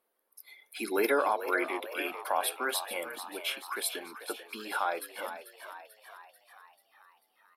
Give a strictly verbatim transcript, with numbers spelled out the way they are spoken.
He later operated a prosperous inn which he christened the Beehive Inn.